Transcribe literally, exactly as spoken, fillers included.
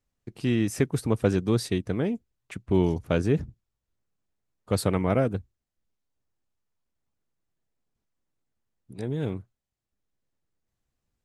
Que você costuma fazer doce aí também? Tipo, fazer com a sua namorada? É mesmo?